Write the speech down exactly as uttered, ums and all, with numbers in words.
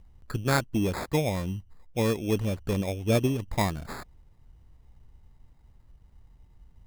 could not be a storm, or it would have been already upon us.